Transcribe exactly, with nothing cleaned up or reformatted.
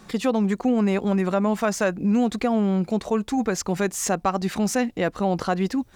l'écriture, donc du coup on est, on est vraiment face à... Nous en tout cas on contrôle tout parce qu'en fait ça part du français et après on traduit tout.